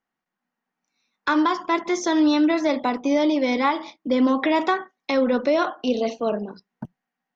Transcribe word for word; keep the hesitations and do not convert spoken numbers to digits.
Ambas partes son miembros del Partido Liberal Demócrata Europeo y Reforma.